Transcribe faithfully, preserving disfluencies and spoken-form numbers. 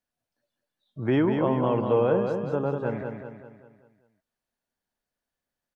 Viu al nord-oest de l'Argentina.